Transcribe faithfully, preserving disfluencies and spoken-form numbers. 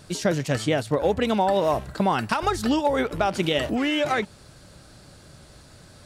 These treasure chests. Yes, we're opening them all up. Come on. How much loot are we about to get? We are...